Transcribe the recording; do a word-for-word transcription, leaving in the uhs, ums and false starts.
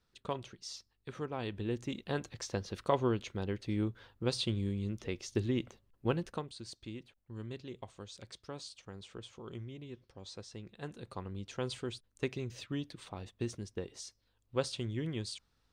Countries. If reliability and extensive coverage matter to you, Western Union takes the lead. When it comes to speed, Remitly offers express transfers for immediate processing and economy transfers taking three to five business days. Western Union's